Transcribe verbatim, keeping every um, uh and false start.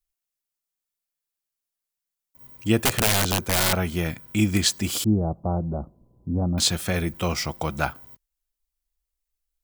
Γιατί χρειάζεται άραγε η δυστυχία πάντα για να σε φέρει τόσο κοντά?